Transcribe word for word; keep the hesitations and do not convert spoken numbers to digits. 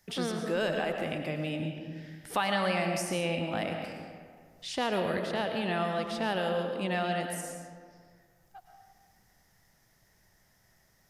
which is mm. good, I think. I mean, finally I'm seeing like shadow work, shadow, you know, like shadow, you know, and it's,